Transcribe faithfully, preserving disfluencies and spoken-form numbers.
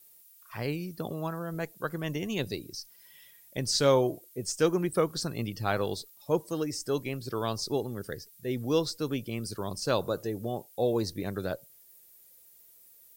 I don't want to re- recommend any of these. And so it's still going to be focused on indie titles. Hopefully still games that are on sale. Well, let me rephrase. They will still be games that are on sale, but they won't always be under that